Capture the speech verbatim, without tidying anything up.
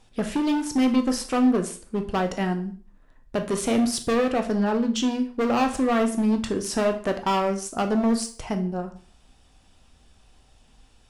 "Your feelings may be the strongest," replied Anne, "but the same spirit of analogy will authorize me to assert that ours are the most tender."